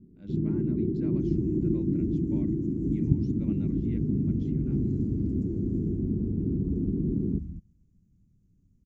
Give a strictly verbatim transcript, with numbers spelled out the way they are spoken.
Es va analitzar l'assumpte del transport i l'ús de l'energia convencional.